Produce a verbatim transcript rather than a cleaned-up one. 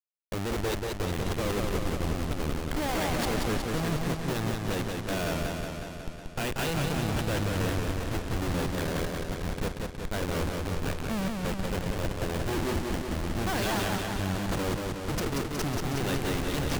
a little bit of like uh, I I I